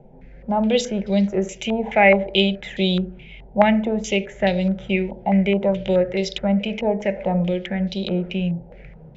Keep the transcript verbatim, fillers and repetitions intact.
Number sequence is T five eight three one two six seven Q and date of birth is twenty-third September twenty eighteen.